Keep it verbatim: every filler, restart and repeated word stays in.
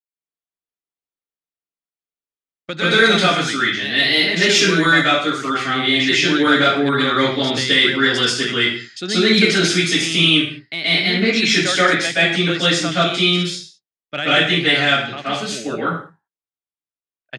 But they're, but they're in the toughest region, and, and they shouldn't worry about their first round games. They shouldn't worry about Oregon or Oklahoma State realistically. So then, so then you get to the Sweet sixteen, and, and maybe you should start expecting to play some tough teams. But I think they have the toughest four.